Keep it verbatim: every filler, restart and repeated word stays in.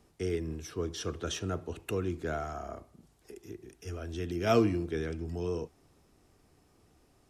en su exhortación apostólica Evangelii Gaudium, que de algún modo